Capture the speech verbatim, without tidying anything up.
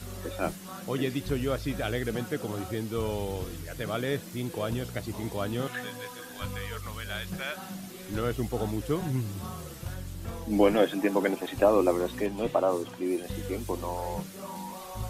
Esa. Hoy he dicho yo así alegremente, como diciendo, ya te vale, cinco años, casi cinco años desde tu anterior novela esta. ¿No es un poco mucho? Bueno, es el tiempo que he necesitado. La verdad es que no he parado de escribir en este tiempo. No,